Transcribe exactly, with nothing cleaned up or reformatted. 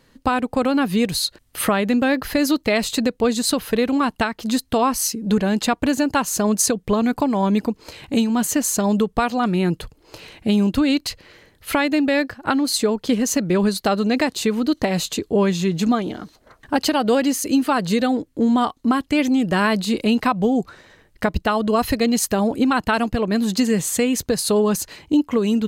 para o coronavírus. Frydenberg fez o teste depois de sofrer um ataque de tosse durante a apresentação de seu plano econômico em uma sessão do parlamento. Em um tweet, Frydenberg anunciou que recebeu o resultado negativo do teste hoje de manhã. Atiradores invadiram uma maternidade em Cabul, capital do Afeganistão, e mataram pelo menos dezesseis pessoas, incluindo